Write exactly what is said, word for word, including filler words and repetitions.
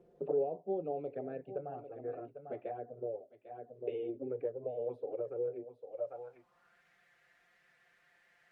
Troppo, no, me queda más cerquita más, me queda como, me queda como, me queda como dos horas, algo así, dos horas, algo así.